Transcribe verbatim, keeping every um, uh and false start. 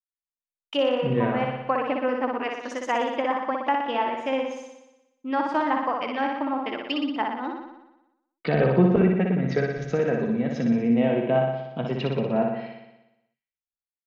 que comer, Ya. por ejemplo, esa hamburguesa. Entonces, ahí te das cuenta que a veces no son las co no es como te lo pintan, ¿no? Claro, justo ahorita que mencionas esto de la comida, se me viene ahorita, me has hecho acordar